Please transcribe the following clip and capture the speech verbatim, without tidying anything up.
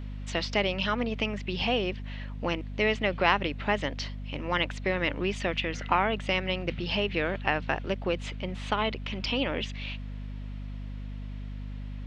are studying how many things behave when there is no gravity present. In one experiment, researchers are examining the behavior of uh, liquids inside containers